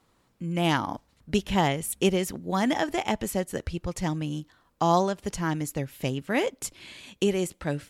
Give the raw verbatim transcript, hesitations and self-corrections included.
now, because it is one of the episodes that people tell me all of the time is their favorite. It is pro-